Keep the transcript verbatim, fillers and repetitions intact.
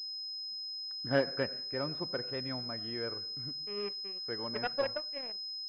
Que, que era un super genio MacGyver, sí, sí. según Yo esto. Me acuerdo que